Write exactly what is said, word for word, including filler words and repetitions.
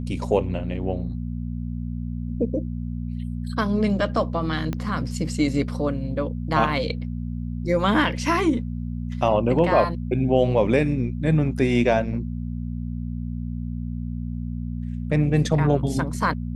กี่คนนะในวงครั้งหนึ่งก็ตกประมาณสามสิบสี่สิบคนโดได้ เยอะมากใช่เอานึเป็กนว่าแบกาบรเป็นวงแบบเล่นเล่นดนตรีกันเป็นเป็นชมการรมสังสรรค์